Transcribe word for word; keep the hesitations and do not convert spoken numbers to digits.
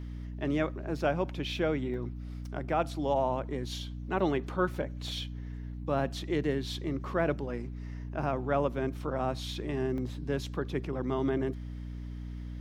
And yet, as I hope to show you, uh, God's law is not only perfect, but it is incredibly uh, relevant for us in this particular moment. And